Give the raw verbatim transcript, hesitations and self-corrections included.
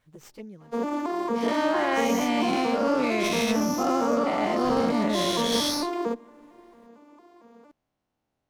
the stimulant.